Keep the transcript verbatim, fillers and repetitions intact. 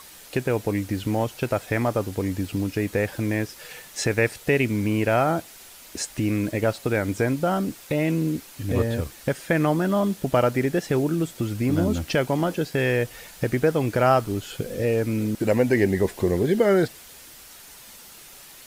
και ο πολιτισμός και τα θέματα του πολιτισμού και οι τέχνες σε δεύτερη μοίρα στην εκάστοτε ατζέντα είναι ε, φαινόμενο που παρατηρείται σε όλους τους δήμους, ναι, ναι. και ακόμα και σε επίπεδο κράτους. Ε, να μην το γενικόφκω όμως είπαμε.